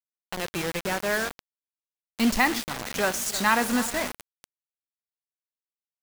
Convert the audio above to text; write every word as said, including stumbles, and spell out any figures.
and a beer together. Intentionally, just not as a mistake.